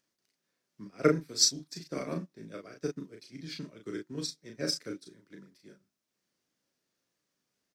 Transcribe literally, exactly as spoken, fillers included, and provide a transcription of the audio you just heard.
Marm versucht sich daran, den erweiterten euklidischen Algorithmus in Haskell zu implementieren.